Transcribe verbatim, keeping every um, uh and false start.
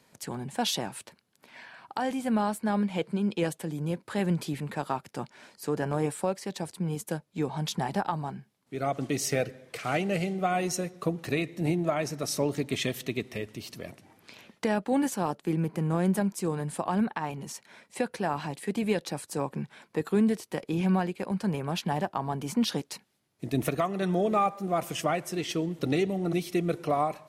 Sanktionen verschärft. All diese Maßnahmen hätten in erster Linie präventiven Charakter, so der neue Volkswirtschaftsminister Johann Schneider-Ammann. Wir haben bisher keine Hinweise, konkreten Hinweise, dass solche Geschäfte getätigt werden. Der Bundesrat will mit den neuen Sanktionen vor allem eines: für Klarheit für die Wirtschaft sorgen, begründet der ehemalige Unternehmer Schneider-Ammann diesen Schritt. In den vergangenen Monaten war für schweizerische Unternehmungen nicht immer klar,